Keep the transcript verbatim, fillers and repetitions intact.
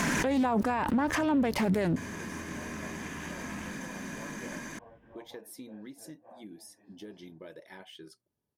ओइ लावगा मा खालामबाय थादों? Which had seen recent use, judging by the ashes